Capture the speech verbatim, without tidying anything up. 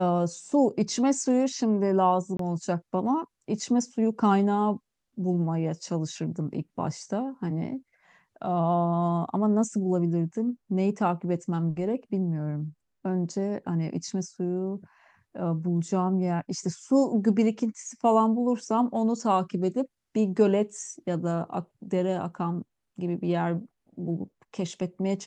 Ee, su, içme suyu şimdi lazım olacak bana. İçme suyu kaynağı bulmaya çalışırdım ilk başta. Hani aa, ama nasıl bulabilirdim? Neyi takip etmem gerek bilmiyorum. Önce hani içme suyu e, bulacağım yer, işte su birikintisi falan bulursam onu takip edip bir gölet ya da ak- dere akan gibi bir yer bulup keşfetmeye